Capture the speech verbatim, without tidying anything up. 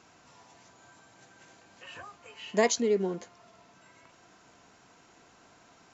дачный ремонт